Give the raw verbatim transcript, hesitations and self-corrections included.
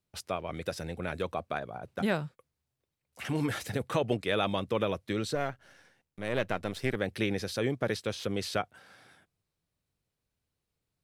vastaavaa, mitä sä niin kuin näet joka päivä. Että Joo. Mun mielestä niin kaupunkielämä on todella tylsää. Me eletään tämmöisessä hirveän kliinisessä ympäristössä, missä